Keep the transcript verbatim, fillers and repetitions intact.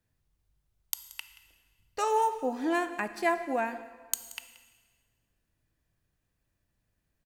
Towo ƒo xlã atsiaƒua.